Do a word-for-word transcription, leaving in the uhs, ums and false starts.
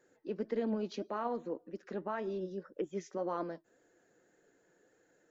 і, витримуючи паузу, відкриває їх зі словами: